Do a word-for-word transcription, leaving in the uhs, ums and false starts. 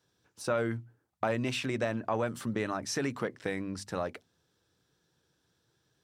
So I initially then, I went from being like silly quick things to like